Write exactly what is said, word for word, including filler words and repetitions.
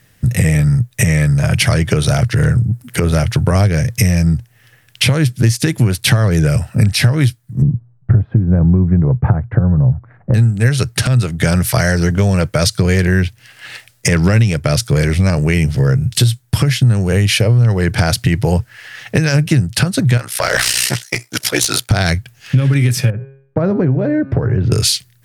and and uh, Charlie goes after goes after Braga, and Charlie's they stick with Charlie though, and Charlie's pursuit's now moved into a packed terminal, and there's a tons of gunfire. They're going up escalators and running up escalators, not waiting for it, just pushing their way, shoving their way past people, and again, tons of gunfire. The place is packed. Nobody gets hit. By the way, what airport is this?